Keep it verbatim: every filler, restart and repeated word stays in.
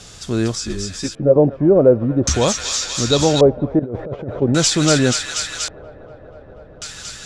D'ailleurs, c'est, c'est une aventure, la vie, des fois. Mais d'abord, on va écouter le Flash Info national.